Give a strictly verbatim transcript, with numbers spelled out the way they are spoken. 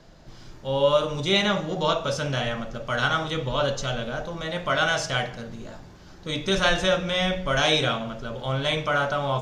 और मुझे है ना वो बहुत पसंद आया, मतलब पढ़ाना मुझे बहुत अच्छा लगा, तो मैंने पढ़ाना स्टार्ट कर दिया। तो इतने साल से अब मैं पढ़ा ही रहा हूँ, मतलब ऑनलाइन पढ़ाता हूँ,